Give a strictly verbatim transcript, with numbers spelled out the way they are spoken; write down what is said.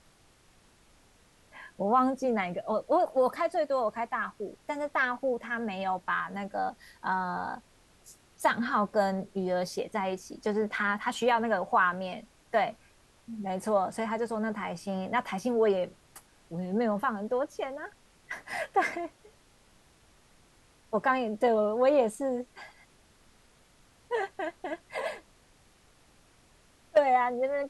我忘记哪一个，我我我开最多，我开大户，但是大户他没有把那个呃账号跟余额写在一起，就是他他需要那个画面，对，没错，所以他就说那台新，那台新我也我也没有放很多钱啊，对，我刚也对我我也是，对啊，你那边